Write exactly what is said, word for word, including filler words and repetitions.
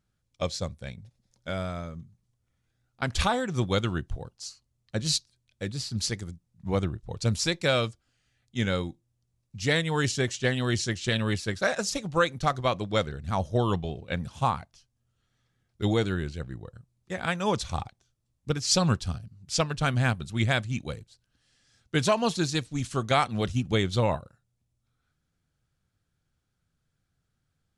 of something. Um, I'm tired of the weather reports. I just, I just am sick of the weather reports. I'm sick of, you know, January sixth, January sixth, January sixth. Let's take a break and talk about the weather and how horrible and hot the weather is everywhere. Yeah, I know it's hot, but it's summertime. Summertime happens. We have heat waves. But it's almost as if we've forgotten what heat waves are.